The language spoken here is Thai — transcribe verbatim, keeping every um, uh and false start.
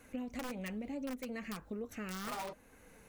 เราทำอย่างนั้นไม่ได้จริงๆนะคะคุณลูกค้า